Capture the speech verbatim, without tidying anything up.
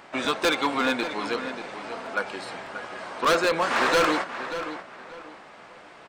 plusieurs tels que vous venez de poser la question. Troisièmement, je dois le